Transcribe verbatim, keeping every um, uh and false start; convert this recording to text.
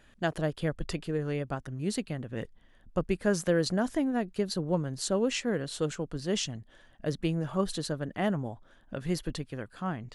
Not that I care particularly about the music end of it, but because there is nothing that gives a woman so assured a social position as being the hostess of an animal of his particular kind.